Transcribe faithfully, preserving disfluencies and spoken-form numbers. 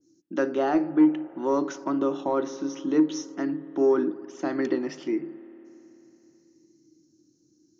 The gag bit works on the horse's lips and poll simultaneously.